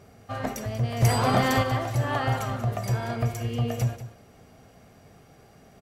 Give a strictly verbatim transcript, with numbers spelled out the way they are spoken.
मैंने